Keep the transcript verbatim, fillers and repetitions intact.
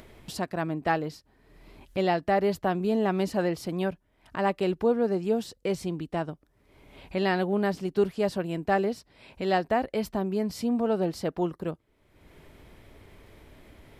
sacramentales. El altar es también la mesa del Señor, a la que el pueblo de Dios es invitado. En algunas liturgias orientales, el altar es también símbolo del sepulcro.